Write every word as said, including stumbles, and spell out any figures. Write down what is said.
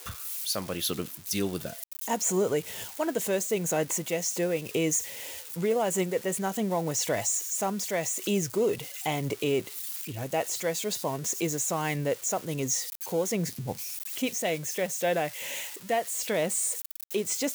somebody sort of deal with that? Absolutely. One of the first things I'd suggest doing is realizing that there's nothing wrong with stress. Some stress is good, and it, you know, that stress response is a sign that something is causing, well, I keep saying stress, don't I? That stress, it's just